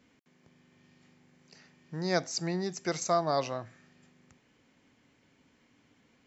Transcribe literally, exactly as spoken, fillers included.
нет сменить персонажа